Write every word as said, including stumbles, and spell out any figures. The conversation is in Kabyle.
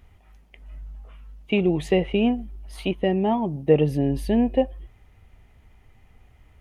Tilewsatin, si tama n dderz-nsent.